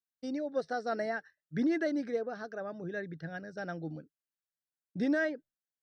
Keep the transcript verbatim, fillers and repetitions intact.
बेनि अबस्था जानाया बिनि दायनिगिरियाबो हाग्रामा महिलारि बिथाङानो जानांगौमोन। दिनै